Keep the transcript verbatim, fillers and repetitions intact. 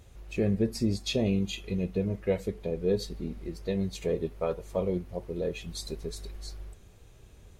Janvitzi's change in a demographic diversity is demonstrated by the following population statistics.